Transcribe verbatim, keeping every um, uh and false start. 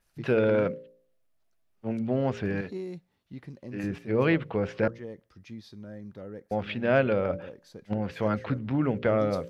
Uh, donc bon, c'est c'est c'est horrible quoi. C'est en finale, euh, on- sur un coup de boule, on perd,